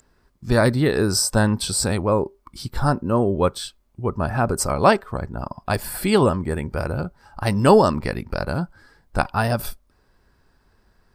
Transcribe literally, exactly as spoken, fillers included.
The idea is then to say, well, he can't know what, what my habits are like right now. I feel I'm getting better. I know I'm getting better. That I have